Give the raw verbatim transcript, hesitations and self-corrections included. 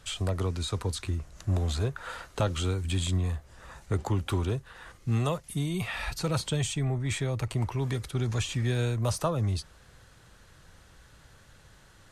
Nagrody Sopockiej Muzy, także w dziedzinie kultury. No i coraz częściej mówi się o takim klubie, który właściwie ma stałe miejsce